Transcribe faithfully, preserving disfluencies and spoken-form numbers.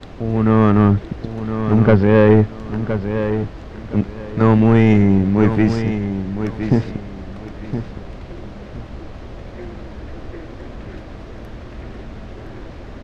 Uno, no, uno, nunca llegué ahí, nunca llegué ahí. No, muy, muy no, difícil. Muy, muy difícil.